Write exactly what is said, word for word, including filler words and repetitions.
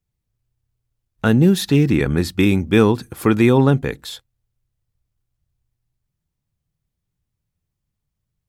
A new stadium is being built for the Olympics.